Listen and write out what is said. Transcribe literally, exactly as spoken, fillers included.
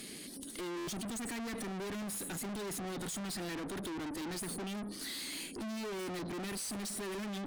Eh, los equipos de calle atendieron a ciento diecinueve personas en el aeropuerto durante el mes de junio y eh, en el primer semestre del año